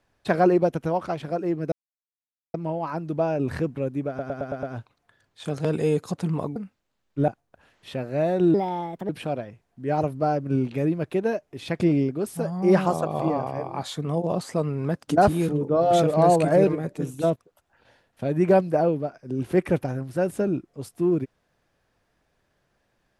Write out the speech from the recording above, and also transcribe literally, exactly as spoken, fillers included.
شغال ايه بقى؟ تتوقع شغال ايه ما دام هو عنده بقى الخبرة دي بقى؟ شغال ايه؟ قاتل مأجور؟ لا، شغال آه، طبيب شرعي، بيعرف بقى من الجريمة كده الشكل الجثة ايه حصل فيها، اه، فاهمني؟ عشان هو اصلا مات لف كتير ودار، وشاف اه، ناس كتير وعرف ماتت. بالظبط. فدي جامدة قوي بقى، الفكرة بتاعت المسلسل اسطوري.